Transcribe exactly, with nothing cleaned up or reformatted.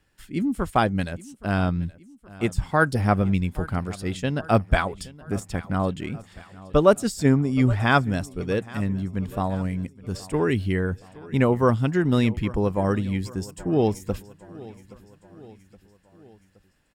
even for five minutes, um, it's hard to have a meaningful conversation about this technology. But let's assume that you have messed with it and you've been following the story here. You know, over one hundred million people have already used this tool. It's the